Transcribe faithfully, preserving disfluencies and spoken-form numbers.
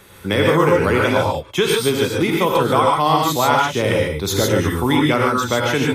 Neighborhood ready to help. Just visit leaf filter dot com slash J to schedule your free gutter inspection